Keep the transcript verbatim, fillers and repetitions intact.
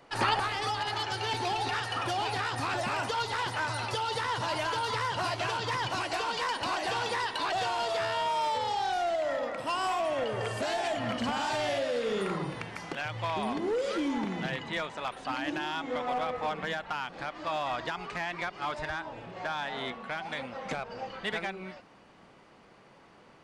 ในเที่ยวสลับสายน้ำปรากฏว่าพรพญาตากครับก็ย้ำแค้นครับเอาชนะได้อีกครั้งหนึ่งครับนี่เป็นการ